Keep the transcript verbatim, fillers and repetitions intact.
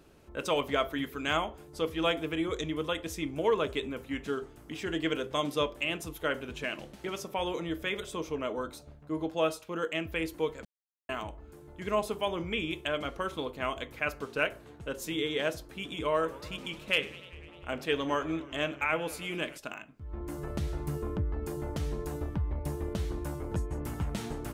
That's all we've got for you for now. So if you like the video and you would like to see more like it in the future, be sure to give it a thumbs up and subscribe to the channel. Give us a follow on your favorite social networks, Google plus, Twitter, and Facebook now. You can also follow me at my personal account at CasperTek. That's C A S P E R T E K. I'm Taylor Martin, and I will see you next time.